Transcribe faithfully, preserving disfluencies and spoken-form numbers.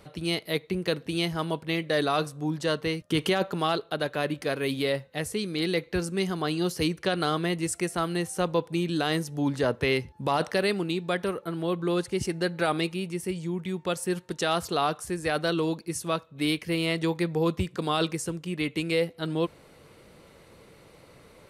आती हैं, एक्टिंग करती हैं, हम अपने डायलॉग्स भूल जाते कि क्या कमाल अदाकारी कर रही है। ऐसे ही मेल एक्टर्स में हुमायूं सईद का नाम है जिसके सामने सब अपनी लाइंस भूल जाते। बात करें मुनीब भट्ट और अनमोल बलोच के शिद्दत ड्रामे की, जिसे यूट्यूब पर सिर्फ पचास लाख से ज्यादा लोग इस वक्त देख रहे हैं, जो कि बहुत ही कमाल किस्म की रेटिंग है। अनमोल